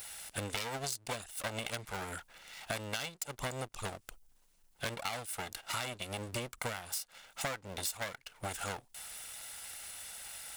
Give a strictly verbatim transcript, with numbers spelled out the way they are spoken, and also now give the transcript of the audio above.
and there was death on the emperor, and night upon the pope. And Alfred, hiding in deep grass, hardened his heart with hope.